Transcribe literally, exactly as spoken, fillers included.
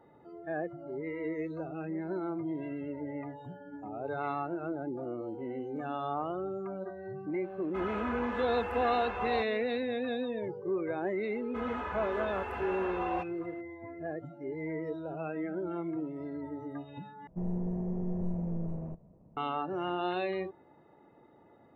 अकेला में हारान हिया निकुंज पथे कुराइल खरापे अकेला में आए